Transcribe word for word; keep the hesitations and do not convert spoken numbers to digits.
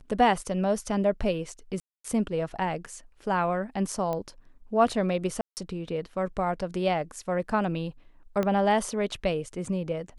The best and most tender paste is simply of eggs, flour, and salt. Water may be substituted for part of the eggs for economy or when a less rich paste is needed.